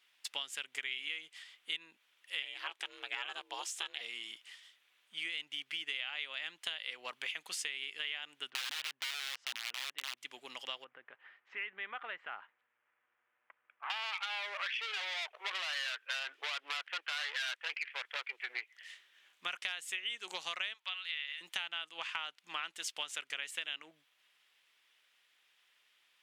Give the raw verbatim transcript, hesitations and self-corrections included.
sponsor gareeyay in halkan magaalada Boston ay U N D P da I O M ta ee warbixin ku sameeyaan dadweynaha Soomaaliyeed in dib ugu noqdaan wadanka Said may maqlaysaa ah ah ashina waa ku maqlayaa waad maadsantahay thank you for talking to me marka Said ugu horeyn bal intaanaad waxaad maanta sponsor gareyseen aan u